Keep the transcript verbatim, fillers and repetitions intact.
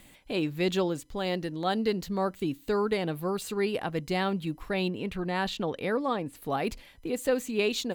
A vigil is planned in London to mark the third anniversary of a downed Ukraine International Airlines flight. The Association of